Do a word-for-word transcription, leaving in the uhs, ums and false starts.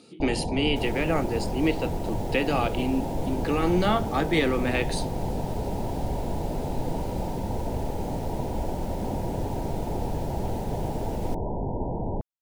Mitmes meediaväljaandes nimetatud teda in- Ingranna abielumeheks.